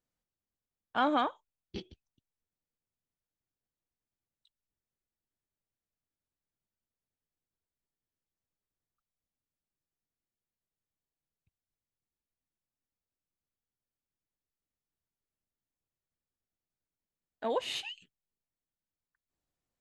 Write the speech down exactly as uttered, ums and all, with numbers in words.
Aham. Oxi.